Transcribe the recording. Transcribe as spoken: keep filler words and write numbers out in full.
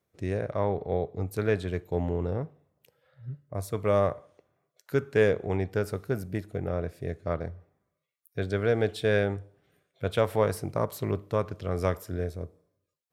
au o înțelegere comună asupra câte unități sau câți bitcoin are fiecare. Deci de vreme ce pe acea foaie sunt absolut toate tranzacțiile sau